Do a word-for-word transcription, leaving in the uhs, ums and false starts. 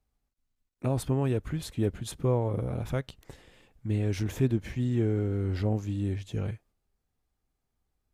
Là en ce moment il y a plus, parce qu'il y a plus de sport euh, à la fac, mais euh, je le fais depuis euh, janvier, je dirais.